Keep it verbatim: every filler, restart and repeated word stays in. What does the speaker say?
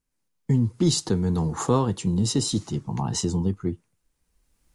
Une piste menant au fort est une nécessité pendant la saison des pluies.